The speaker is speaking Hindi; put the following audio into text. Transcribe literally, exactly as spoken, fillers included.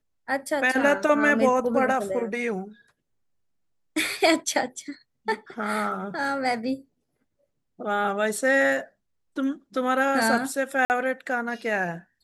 अच्छा अच्छा। पहले तो हाँ मैं मेरे बहुत को भी बड़ा पसंद है यार। फूडी हूँ। अच्छा अच्छा। हाँ। हाँ मैं भी। वाह, वैसे तुम तुम्हारा हाँ। सबसे फेवरेट खाना क्या है?